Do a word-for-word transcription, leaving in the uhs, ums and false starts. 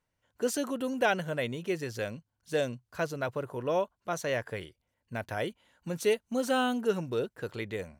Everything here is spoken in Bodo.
गोसोगुदुं दान होनायनि गेजेरजों जों खाजोनाफोरखौल' बासायाखै नाथाय मोनसे मोजां गोहोमबो खोख्लैदों।